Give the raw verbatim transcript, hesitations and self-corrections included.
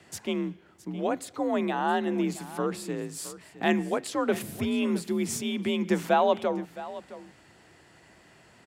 asking what's going on in these verses and what sort of themes do we see being developed